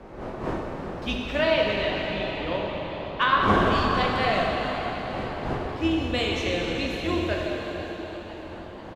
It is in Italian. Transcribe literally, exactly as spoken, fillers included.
Chi crede nel Figlio ha vita eterna. Chi invece rifiuta di